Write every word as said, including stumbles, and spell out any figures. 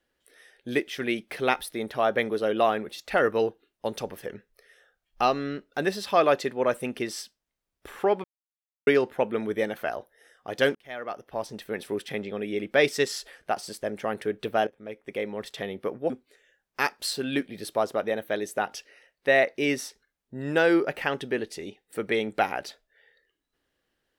literally collapsed the entire Bengals O-line, which is terrible, on top of him. Um, and this has highlighted what I think is probably a real problem with the N F L. I don't care about the pass interference rules changing on a yearly basis. That's just them trying to develop and make the game more entertaining. But what I absolutely despise about the N F L is that there is no accountability for being bad.